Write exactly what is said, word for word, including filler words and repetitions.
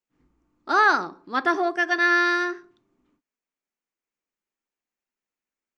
ああ、また放課かなー。